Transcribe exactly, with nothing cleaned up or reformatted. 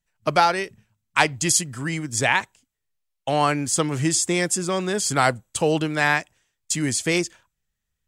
about it. I disagree with Zach on some of his stances on this, and I've told him that to his face.